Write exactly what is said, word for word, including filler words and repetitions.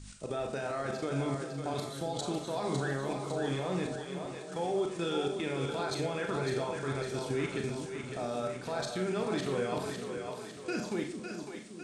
about that. All right, let's go ahead and move on to fall school talk. We'll bring our own Cole Young. And Cole, with the, you know, the class one, everybody's off pretty much this week. And uh, class two, nobody's really off this week.